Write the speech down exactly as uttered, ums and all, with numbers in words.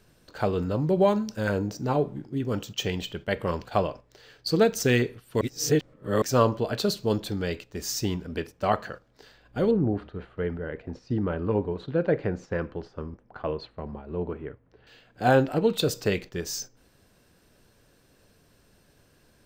color number one, and now we want to change the background color. So let's say, for example, I just want to make this scene a bit darker. I will move to a frame where I can see my logo so that I can sample some colors from my logo here. And I will just take this